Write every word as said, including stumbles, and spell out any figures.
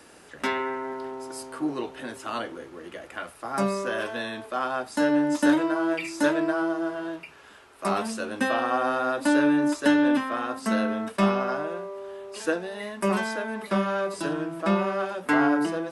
It's this cool little pentatonic lick where you got kind of five seven, five seven, seven nine, seven nine, five seven, five seven, seven five seven five, seven five seven five, seven five five seven